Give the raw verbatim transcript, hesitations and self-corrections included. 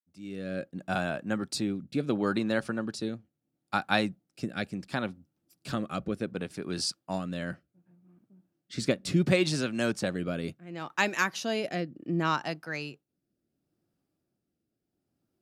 Do you, uh, number two, do you have the wording there for number two? I, I can I can kind of come up with it, but if it was on there. She's got two pages of notes, everybody. I know. I'm actually a, not a great